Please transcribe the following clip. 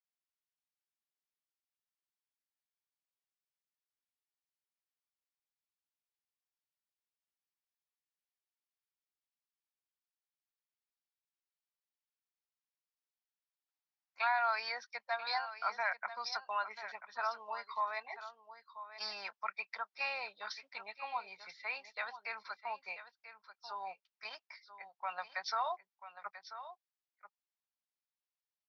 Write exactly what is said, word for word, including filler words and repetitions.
Claro, y es que también, Claro, y o es sea, que justo también, como o dices, sea, empezaron justo como muy dices, jóvenes, empezaron muy jóvenes y porque creo y que yo porque sí creo tenía como que yo sí dieciséis, tenía ya ves como que él fue como dieciséis, que ya ves que él fue como su que peak, eh, su cuando peak, empezó, eh, cuando creo empezó, creo